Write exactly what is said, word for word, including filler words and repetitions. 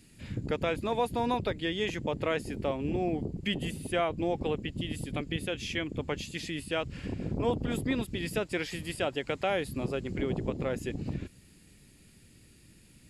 катались. Но в основном так я езжу по трассе там, ну, пятьдесят, ну, около пятидесяти, там пятьдесят с чем-то, почти шестьдесят. Ну, вот плюс-минус пятьдесят-шестьдесят я катаюсь на заднем приводе по трассе.